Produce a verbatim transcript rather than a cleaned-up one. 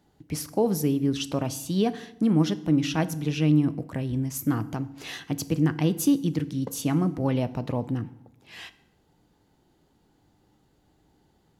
Песков заявил, что Россия не может помешать сближению Украины с НАТО. А теперь на эти и другие темы более подробно.